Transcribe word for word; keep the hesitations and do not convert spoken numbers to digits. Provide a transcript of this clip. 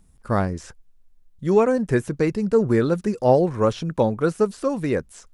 cries. You are anticipating the will of the All-Russian Congress of Soviets.